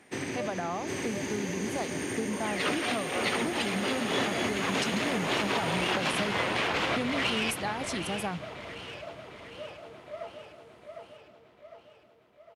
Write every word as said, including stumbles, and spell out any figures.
Thay vào đó, từ từ đứng dậy, vươn vai, hít thở, bước đến gương và cười với chính mình trong khoảng mười bảy giây. Nhiều nghiên cứu đã chỉ ra rằng